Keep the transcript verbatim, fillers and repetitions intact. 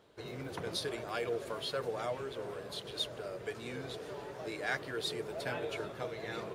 Even if it's been sitting idle for several hours or it's just uh, been used, the accuracy of the temperature coming out